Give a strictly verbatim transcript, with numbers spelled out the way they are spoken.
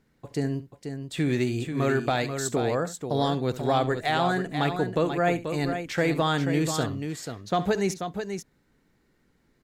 walked into the to motorbike, the motorbike store, store along with along Robert with Allen, Robert Michael Boatwright, and Trayvon Newsom. Newsom. So I'm putting these. So I'm putting these.